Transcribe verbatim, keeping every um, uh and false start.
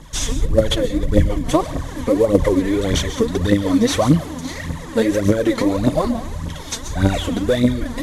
rotating the beam on top, but what I'll probably do is actually put the beam on this one, leave the vertical on that one, uh, put the beam